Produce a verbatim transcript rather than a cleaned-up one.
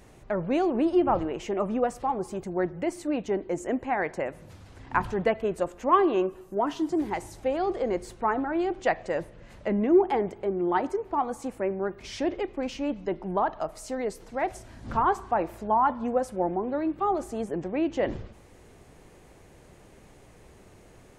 A real re-evaluation of U S policy toward this region is imperative. After decades of trying, Washington has failed in its primary objective. A new and enlightened policy framework should appreciate the glut of serious threats caused by flawed U S warmongering policies in the region.